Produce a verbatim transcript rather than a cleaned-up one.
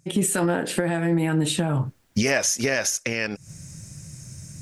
Thank you so much for having me on the show. Yes, yes. And